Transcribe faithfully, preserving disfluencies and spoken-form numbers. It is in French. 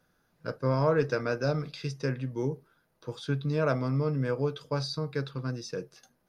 La parole est à Madame Christelle Dubos, pour soutenir l'amendement numéro trois cent quatre-vingt-dix-sept.